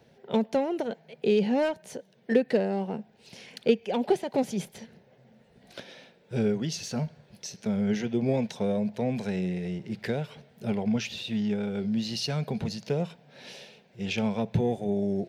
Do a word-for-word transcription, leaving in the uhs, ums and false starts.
entendre et heurt le cœur. Et en quoi ça consiste ? euh, Oui, c'est ça. C'est un jeu de mots entre entendre et, et cœur. Alors moi, je suis euh, musicien, compositeur, et j'ai un rapport au,